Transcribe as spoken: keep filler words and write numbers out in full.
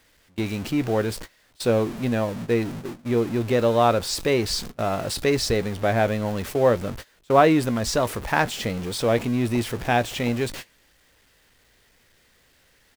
gigging keyboardist. So you know they you'll you'll get a lot of space uh, space savings by having only four of them. So I use them myself for patch changes. So I can use these for patch changes.